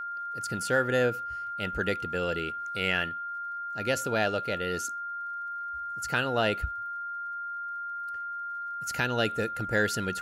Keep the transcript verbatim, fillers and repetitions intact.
it's conservative and predictability. And I guess the way I look at it is it's kind of like it's kind of like the comparison between